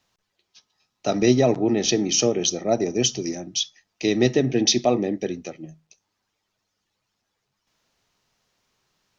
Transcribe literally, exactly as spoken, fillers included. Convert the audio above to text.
També hi ha algunes emissores de ràdio d'estudiants que emeten principalment per Internet.